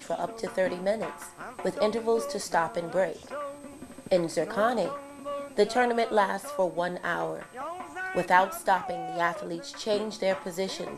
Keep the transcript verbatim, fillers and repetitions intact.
for up to thirty minutes, with intervals to stop and break. In Zerkani, the tournament lasts for one hour. Without stopping, the athletes change their positions